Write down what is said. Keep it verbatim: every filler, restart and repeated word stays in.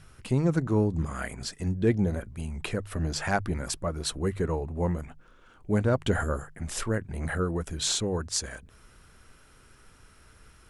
The king of the gold mines, indignant at being kept from his happiness by this wicked old woman, went up to her and, threatening her with his sword, said,